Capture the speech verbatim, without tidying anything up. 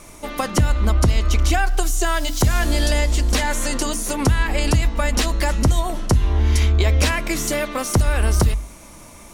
Упадет на плечи, к черту все, ничего не лечит. Я сойду с ума или пойду ко дну. Я, как и все, простой разве